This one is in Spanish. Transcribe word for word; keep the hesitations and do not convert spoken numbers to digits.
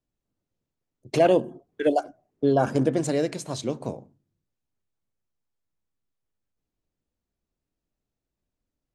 Claro, pero la, la gente pensaría de que estás loco.